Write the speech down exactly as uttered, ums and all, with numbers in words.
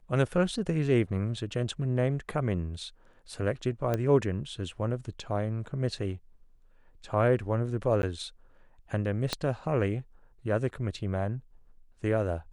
On the first of these evenings, a gentleman named Cummins, selected by the audience as one of the tying committee, tied one of the brothers, and a Mister Hully, the other committee man, the other.